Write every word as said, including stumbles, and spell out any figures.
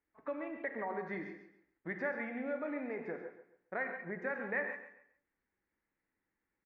upcoming technologies which are renewable in nature, right, which are less